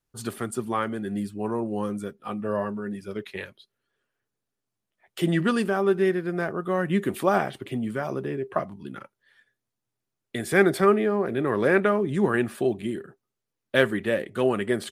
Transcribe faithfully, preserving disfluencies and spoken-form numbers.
defensive linemen in these one-on-ones at Under Armour and these other camps. Can you really validate it in that regard? You can flash, but can you validate it? Probably not. In San Antonio and in Orlando, you are in full gear every day going against